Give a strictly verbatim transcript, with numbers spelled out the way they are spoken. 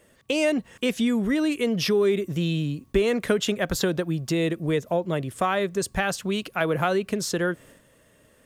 And if you really enjoyed the band coaching episode that we did with Alt ninety-five this past week, I would highly consider